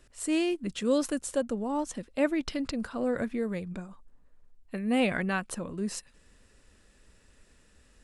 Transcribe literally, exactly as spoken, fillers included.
See, the jewels that stud the walls have every tint and color of your rainbow, and they are not so elusive.